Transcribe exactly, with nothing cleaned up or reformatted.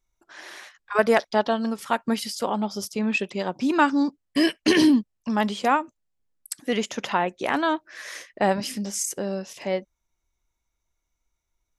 Aber die hat, der hat dann gefragt, möchtest du auch noch systemische Therapie machen? Meinte ich, ja, würde ich total gerne. Ähm, ich finde das äh, Feld